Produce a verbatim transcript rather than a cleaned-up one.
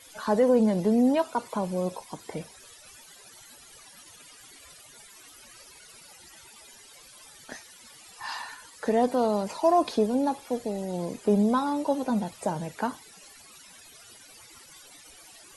가지고 있는 능력 같아 보일 것 같아. 그래도 서로 기분 나쁘고 민망한 거보단 낫지 않을까?